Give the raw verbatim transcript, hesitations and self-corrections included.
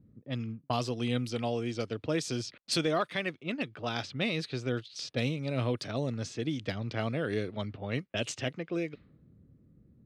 and mausoleums and all of these other places. So they are kind of in a glass maze because they're staying in a hotel in the city downtown area at one point. That's technically a